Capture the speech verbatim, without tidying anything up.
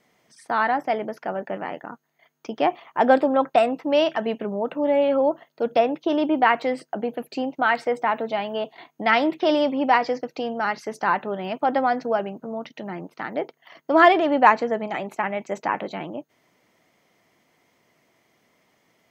सारा syllabus cover करवाएगा, ठीक है। अगर तुम लोग टेंथ में अभी प्रमोट हो रहे हो तो टेंथ के लिए भी बैचेस अभी फिफ्टींथ मार्च से स्टार्ट हो जाएंगे, नाइन्थ के लिए भी बैचेस फिफ्टींथ मार्च से स्टार्ट हो रहे हैं for the ones who are being promoted to ninth standard. तुम्हारे लिए भी बैचेस अभी नाइन्थ स्टैंडर्ड से स्टार्ट हो जाएंगे।